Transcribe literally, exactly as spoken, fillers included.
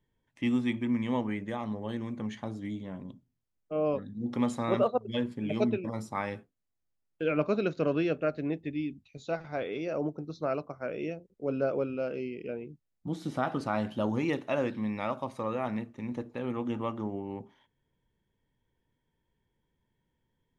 في جزء كبير من يومك بيضيع على الموبايل وانت مش حاسس بيه يعني. اه. يعني ممكن مثلا وانت امسك اصلا الموبايل في العلاقات اليوم ال- ثمان ساعات. العلاقات الافتراضيه بتاعت النت دي بتحسها حقيقيه او ممكن تصنع علاقه حقيقيه ولا ولا ايه يعني؟ بص، ساعات وساعات. لو هي اتقلبت من علاقة افتراضية على النت ان انت تقابل وجه لوجه